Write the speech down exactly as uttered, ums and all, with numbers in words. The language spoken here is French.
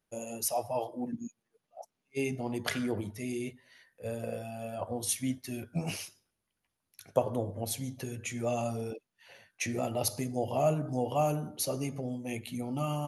euh, savoir où le placer dans les priorités. Euh, ensuite, euh, pardon, ensuite, tu as, euh, tu as l'aspect moral. Moral, ça dépend, mec. Il y en a.